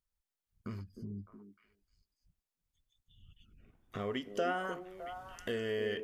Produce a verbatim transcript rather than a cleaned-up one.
Ujú. Ahorita, eh,